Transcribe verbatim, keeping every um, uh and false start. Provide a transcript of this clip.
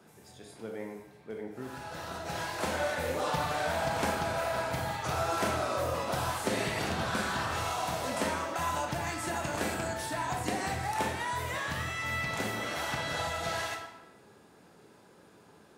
It's just living, living proof.